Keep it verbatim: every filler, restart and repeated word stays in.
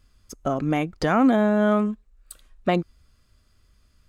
Uh, McDonald. Mc-